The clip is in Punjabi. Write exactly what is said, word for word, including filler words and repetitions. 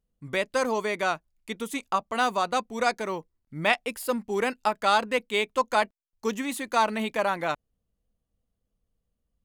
ਬਿਹਤਰ ਹੋਵੇਗਾ ਕਿ ਤੁਸੀਂ ਆਪਣਾ ਵਾਅਦਾ ਪੂਰਾ ਕਰੋ। ਮੈਂ ਇੱਕ ਸੰਪੂਰਨ ਆਕਾਰ ਦੇ ਕੇਕ ਤੋਂ ਘੱਟ ਕੁੱਝ ਵੀ ਸਵੀਕਾਰ ਨਹੀਂ ਕਰਾਂਗਾ।